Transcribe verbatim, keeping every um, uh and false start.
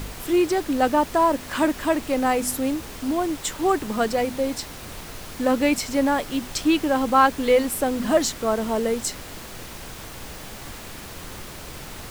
फ्रिजक लगातार खड़खड़ केनाइ सुनि मोन छोट भऽ जाइत अछि। लगैछ जेना ई ठीक रहबाक लेल संघर्ष कऽ रहल अछि।